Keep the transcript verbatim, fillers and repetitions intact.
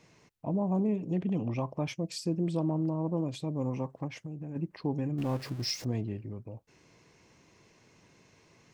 Ama hani ne bileyim uzaklaşmak istediğim zamanlarda mesela ben uzaklaşmayı denedik. Çoğu benim daha çok üstüme geliyordu.